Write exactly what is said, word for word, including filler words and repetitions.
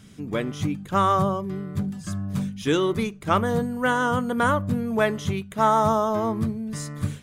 when she comes. She'll be coming round the mountain when she comes.